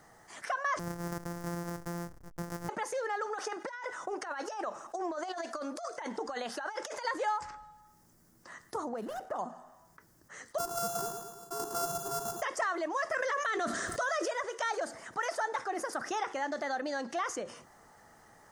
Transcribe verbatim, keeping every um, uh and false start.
Jamás. Siempre has sido un alumno ejemplar, un caballero, un modelo de conducta en tu colegio. A ver, ¿quién te las dio? Tu abuelito. Tu... Tachable, muéstrame las manos, todas llenas de callos. Por eso andas con esas ojeras quedándote dormido en clase.